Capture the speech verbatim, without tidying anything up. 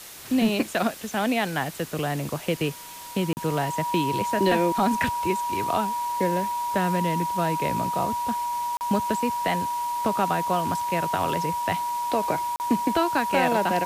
Niin, se on, se on jännä, että se tulee niinku heti, heti tulee se fiilis, että no. hanskat tiskiin vaan. Kyllä. Tää menee nyt vaikeimman kautta. Mutta sitten toka vai kolmas kerta oli sitten? Toka. Toka kerta.